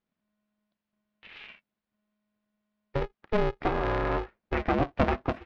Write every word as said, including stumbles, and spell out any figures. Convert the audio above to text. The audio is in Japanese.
なんかもっと抱っこ